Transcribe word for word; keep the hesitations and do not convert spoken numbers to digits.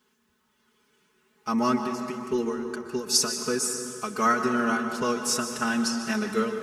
Among these people were a couple of cyclists, a gardener I employed sometimes, and a girl